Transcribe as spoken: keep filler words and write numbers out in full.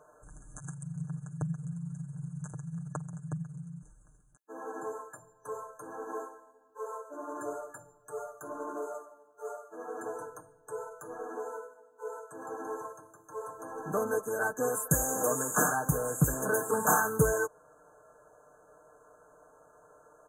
Donde quiera que esté, donde quiera que esté, retumbando el